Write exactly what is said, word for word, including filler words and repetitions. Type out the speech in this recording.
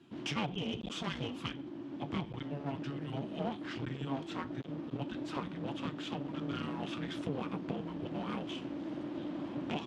Tell Sullivan about what you want to do. Oh, actually, I'll take it. Well, I didn't take him. I'll take someone in there and I said he's fine, a bomb and whatnot else.